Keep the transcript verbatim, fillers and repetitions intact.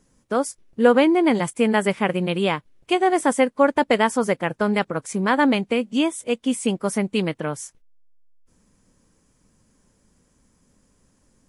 dos. Lo venden en las tiendas de jardinería. ¿Qué debes hacer? Corta pedazos de cartón de aproximadamente diez por cinco centímetros.